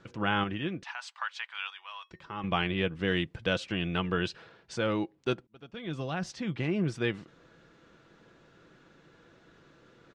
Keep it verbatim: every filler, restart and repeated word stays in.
fifth round. He didn't test particularly well at the combine. He had very pedestrian numbers. So, the, but the thing is, the last two games, they've